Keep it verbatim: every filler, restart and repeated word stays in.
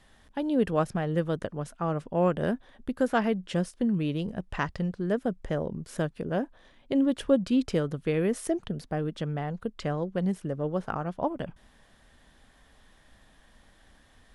I knew it was my liver that was out of order because I had just been reading a patent liver pill circular in which were detailed the various symptoms by which a man could tell when his liver was out of order.